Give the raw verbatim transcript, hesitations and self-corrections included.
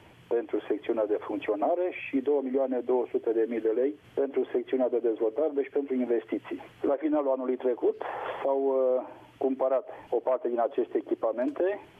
pentru secțiunea de funcționare și două milioane două sute de mii de lei pentru secțiunea de dezvoltare, deci pentru investiții. La finalul anului trecut s-au uh, cumpărat o parte din aceste echipamente